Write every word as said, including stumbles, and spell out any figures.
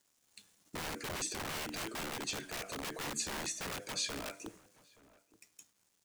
Marca di strumento e quindi ricercato dai collezionista e appassionati.